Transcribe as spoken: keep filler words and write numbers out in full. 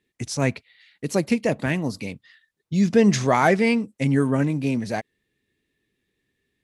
It's like, it's like, take that Bengals game. You've been driving and your running game is actually